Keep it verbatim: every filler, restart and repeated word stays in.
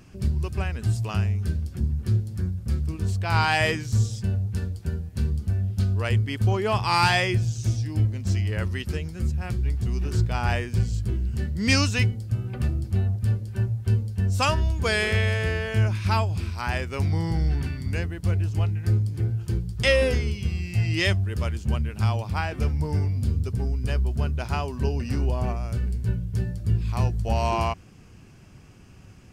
The planets flying through the skies. Right before your eyes, you can see everything that's happening through the skies. Music somewhere, how high the moon? Everybody's wondering, hey, everybody's wondering how high the moon. The moon never wonder how low you are, how far.